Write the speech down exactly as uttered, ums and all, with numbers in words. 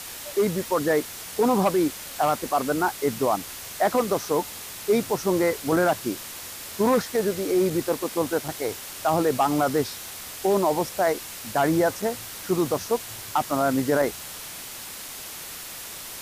এই বিপর্যয় কোনোভাবেই এড়াতে পারবেন না এরদোয়ান। এখন দর্শক, এই প্রসঙ্গে বলে রাখি, তুরস্কে যদি এই বিতর্ক চলতে থাকে তাহলে বাংলাদেশ কোন অবস্থায় দাঁড়িয়ে আছে শুধু দর্শক আপনারা নিজেরাই